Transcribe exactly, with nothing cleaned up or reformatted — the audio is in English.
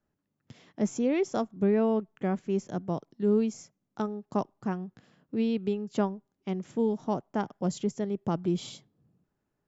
a series of biographies about Louis Ng Kok Kwang Wee Beng Chong and Foo Hong Tatt was recently published